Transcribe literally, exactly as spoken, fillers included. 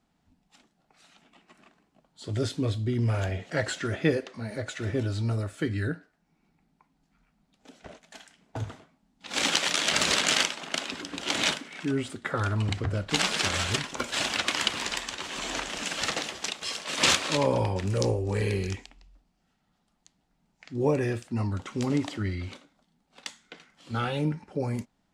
So this must be my extra hit. My extra hit is another figure. Here's the card. I'm going to put that to the side. Oh, no way. What if number twenty-three, nine point